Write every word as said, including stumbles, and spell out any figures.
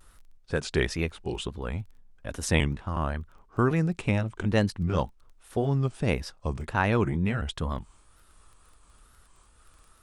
said Stacy explosively, at the same time hurling the can of condensed milk full in the face of the coyote nearest to him.